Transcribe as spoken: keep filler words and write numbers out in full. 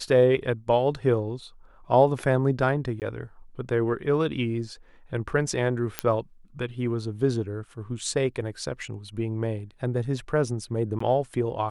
stay at Bald Hills, all the family dined together, but they were ill at ease, and Prince Andrew felt that he was a visitor for whose sake an exception was being made, and that his presence made them all feel awkward.